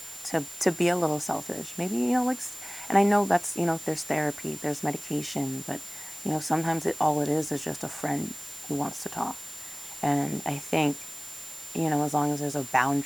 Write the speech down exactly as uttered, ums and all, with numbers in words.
to, to be a little selfish. Maybe, you know, like, and I know that's, you know, there's therapy, there's medication, but, you know, sometimes it, all it is is just a friend who wants to talk. And I think, you know, as long as there's a boundary